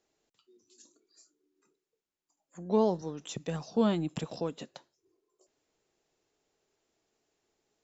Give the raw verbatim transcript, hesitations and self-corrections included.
в голову у тебя хуй они приходят